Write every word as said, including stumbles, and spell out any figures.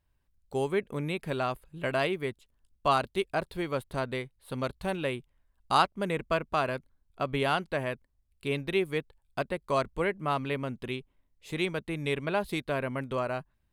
Covid ਉੱਨੀ ਖ਼ਿਲਾਫ਼ ਲੜਾਈ ਵਿੱਚ ਭਾਰਤੀ ਅਰਥਵਿਵਸਥਾ ਦੇ ਸਮਰਥਨ ਲਈ ਆਤਮਨਿਰਭਰ ਭਾਰਤ ਅਭਿਯਾਨ ਤਹਿਤ ਕੇਂਦਰੀ ਵਿੱਤ ਅਤੇ ਕਾਰਪੋਰੇਟ ਮਾਮਲੇ ਮੰਤਰੀ ਸ਼੍ਰੀਮਤੀ ਨਿਰਮਲਾ ਸੀਤਾਰਮਣ ਦੁਆਰਾ